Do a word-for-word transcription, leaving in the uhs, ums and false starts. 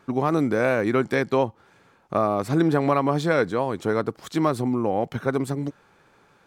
그리고 하는데 이럴 때 또 아, 살림 장만 한번 하셔야죠. 저희가 또 푸짐한 선물로 백화점 상품